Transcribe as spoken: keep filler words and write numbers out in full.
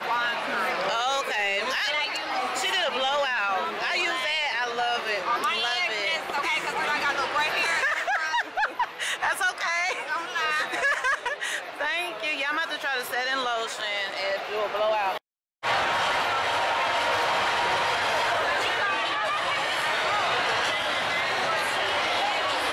Oh, okay. I, she did a blowout. I use that. I love it. My love it. Okay, because I got no gray hair. That's okay. Thank you. Yeah, I'm about to try to set in lotion and do a blowout.